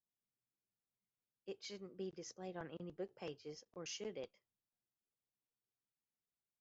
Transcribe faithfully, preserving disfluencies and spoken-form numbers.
It shouldn't be displayed on any book pages, or should it?